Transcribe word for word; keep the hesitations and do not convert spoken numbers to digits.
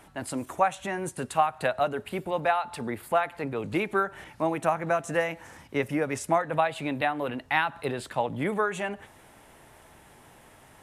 and some questions to talk to other people about, to reflect and go deeper when we talk about today. If you have a smart device, you can download an app. It is called YouVersion.